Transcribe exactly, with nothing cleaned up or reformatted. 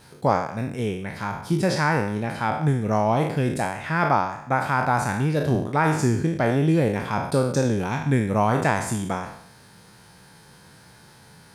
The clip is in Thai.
กว่านั่นเองนะครับคิดช้าๆอย่างนี้นะครับหนึ่งร้อยเคยจ่ายห้าบาทราคาตราสารหนี้จะถูกไล่ซื้อขึ้นไปเรื่อยๆนะครับจนจะเหลือหนึ่งร้อยจ่ายสี่บาท